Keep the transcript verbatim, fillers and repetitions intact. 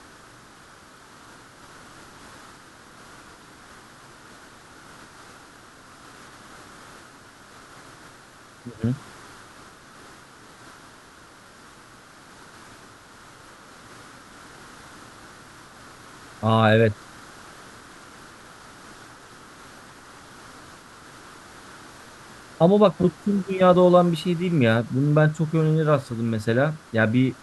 Hı hı. Aa, evet. Ama bak bu tüm dünyada olan bir şey değil mi ya? Bunu ben çok örneğine rastladım mesela. Ya bir